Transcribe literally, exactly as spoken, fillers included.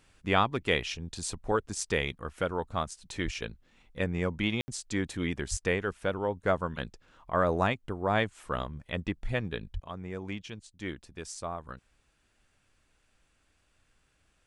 The obligation to support the state or federal constitution and the obedience due to either state or federal government are alike derived from and dependent on the allegiance due to this sovereign.